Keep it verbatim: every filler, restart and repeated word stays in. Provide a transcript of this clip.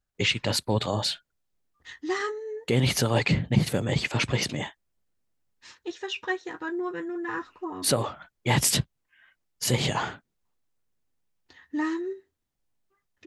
Ich schieb das Boot raus. Lam, Geh nicht zurück, nicht für mich, versprich's mir. ich verspreche aber nur, wenn du nachkommst. So, jetzt. Sicher. Lam,